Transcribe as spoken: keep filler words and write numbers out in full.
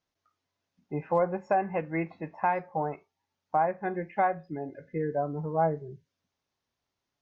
Before the sun had reached its high point, five hundred tribesmen appeared on the horizon.